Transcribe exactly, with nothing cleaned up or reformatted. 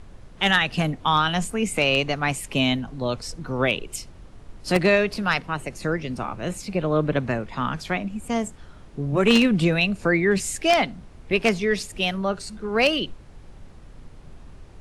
And I can honestly say that my skin looks great. So I go to my plastic surgeon's office to get a little bit of Botox, right? And he says, what are you doing for your skin? Because your skin looks great.